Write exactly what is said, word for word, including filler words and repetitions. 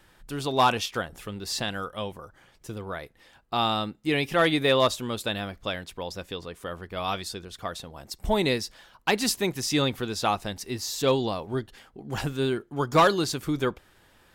there's a lot of strength from the center over to the right. Um, you know, you could argue they lost their most dynamic player in Sproles. That feels like forever ago. Obviously, there's Carson Wentz. Point is, I just think the ceiling for this offense is so low, Re- regardless of who they're